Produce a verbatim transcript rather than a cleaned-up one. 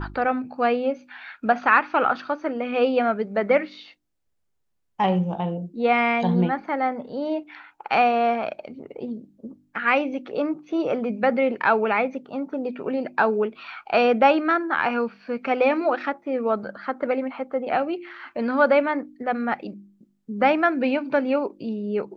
محترم كويس. بس عارفة الاشخاص اللي هي ما بتبادرش، ايوه ايوه يعني فاهمك. مثلا ايه، آه عايزك انتي اللي تبادري الاول، عايزك انتي اللي تقولي الاول. آه دايما آه، في كلامه خدت وض... خدت بالي من الحتة دي قوي، ان هو دايما لما دايما بيفضل يو...